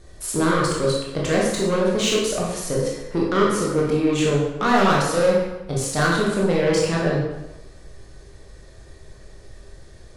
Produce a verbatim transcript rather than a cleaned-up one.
Slant was addressed to one of the ship's officers, who answered with the usual, "Aye, aye, sir," and started for Mary's cabin.